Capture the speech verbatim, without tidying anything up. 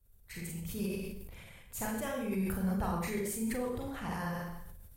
致警惕，强降雨可能导致新州东海岸